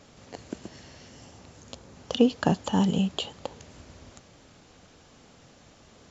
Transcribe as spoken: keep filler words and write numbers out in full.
три кота лечат